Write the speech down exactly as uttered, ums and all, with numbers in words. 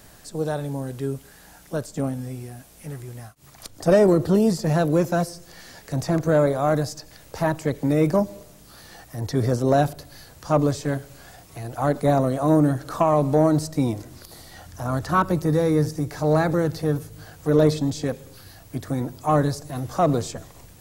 So without any more ado, let's join the uh, interview now. Today we're pleased to have with us contemporary artist Patrick Nagel, and to his left, publisher and art gallery owner Carl Bornstein. Our topic today is the collaborative relationship between artist and publisher.